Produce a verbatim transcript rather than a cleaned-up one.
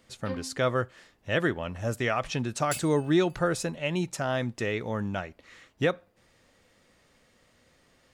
From Discover, everyone has the option to talk to a real person anytime, day or night. Yep.